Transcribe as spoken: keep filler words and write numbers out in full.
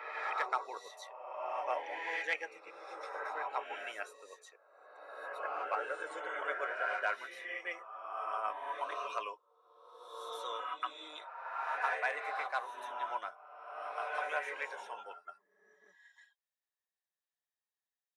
এটা কাপড় হচ্ছে বা অন্য জায়গা থেকে কিন্তু সরাসরি কাপড় নিয়ে আসতে হচ্ছে। বাংলাদেশ যদি মনে করে যে গার্মেন্টস শিল্পে অনেক ভালো, তো আমি বাইরে থেকে কারো কিছু নেব না, তাহলে আসলে এটা সম্ভব না।